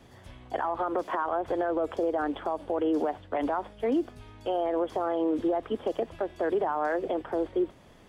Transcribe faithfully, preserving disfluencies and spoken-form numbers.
at Alhambra Palace, and they're located on twelve forty West Randolph Street. And we're selling V I P tickets for thirty dollars, and proceeds